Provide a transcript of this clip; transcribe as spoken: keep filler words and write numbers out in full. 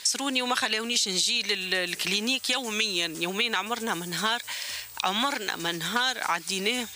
سروني وما خلاونيش نجي للكلينيك يوميا يوميا عمرنا من نهار عمرنا من نهار عديناه